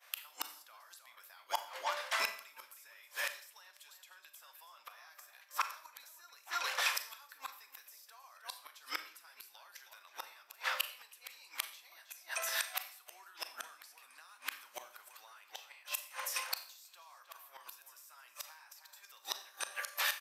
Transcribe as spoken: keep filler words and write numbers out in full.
Can all the stars be without it? One company would say that this lamp just turned itself on by accident. So that would be silly. Silly. So how can we think that stars, which are many times larger than a lamp, came into being by chance? These orderly works cannot be the work of blind chance. Each star performs its assigned task to the letter.